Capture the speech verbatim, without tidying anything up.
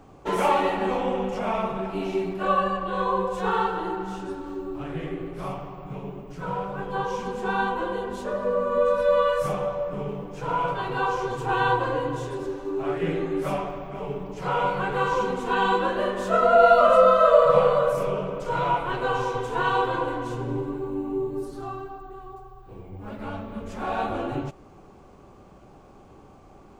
Traveling